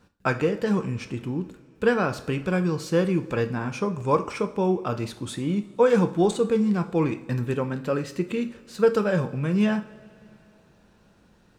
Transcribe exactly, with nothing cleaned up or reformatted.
a Goetheho inštitút pre vás pripravil sériu prednášok, workshopov a diskusí o jeho pôsobení na poli environmentalistiky, svetového umenia